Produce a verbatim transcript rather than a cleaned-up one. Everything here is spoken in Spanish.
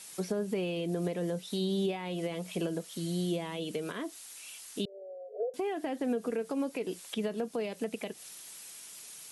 cursos de numerología y de angelología y demás. Y no sé, o sea, se me ocurrió como que quizás lo podía platicar